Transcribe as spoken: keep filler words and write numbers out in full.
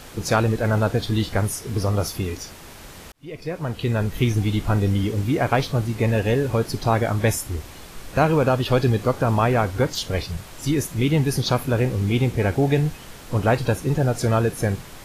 soziale Miteinander natürlich ganz besonders fehlt. Wie erklärt man Kindern Krisen wie die Pandemie und wie erreicht man sie generell heutzutage am besten? Darüber darf ich heute mit Doktor Maja Götz sprechen. Sie ist Medienwissenschaftlerin und Medienpädagogin und leitet das internationale Zentrum